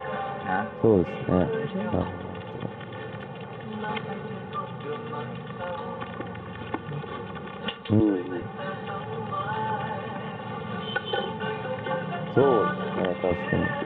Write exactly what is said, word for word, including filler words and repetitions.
そうですね。うん。そうですね、確かに。